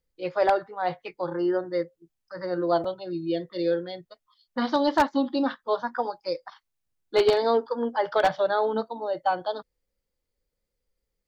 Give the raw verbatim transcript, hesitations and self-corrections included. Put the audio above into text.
eh, fue la última vez que corrí donde, pues en el lugar donde vivía anteriormente. Entonces son esas últimas cosas como que ah, le lleven al, como al corazón a uno como de tanta